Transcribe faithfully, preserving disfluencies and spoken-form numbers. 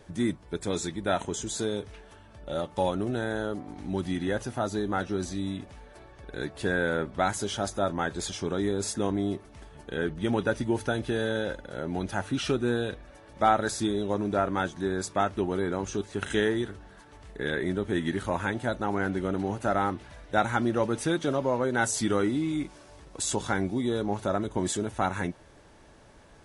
دید به تازگی در خصوص قانون مدیریت فضای مجازی که بحثش هست در مجلس شورای اسلامی، یه مدتی گفتن که منتفی شده بررسی این قانون در مجلس، بعد دوباره اعلام شد که خیر، این رو پیگیری خواهند کرد نمایندگان محترم. در همین رابطه جناب آقای نصیرایی، سخنگوی محترم کمیسیون فرهنگ